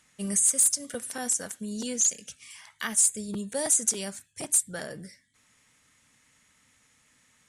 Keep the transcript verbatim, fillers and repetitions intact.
being assistant professor of music at the University of Pittsburgh.